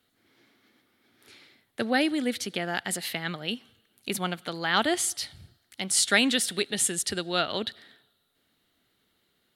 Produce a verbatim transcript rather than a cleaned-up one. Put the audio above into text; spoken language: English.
The way we live together as a family is one of the loudest and strangest witnesses to the world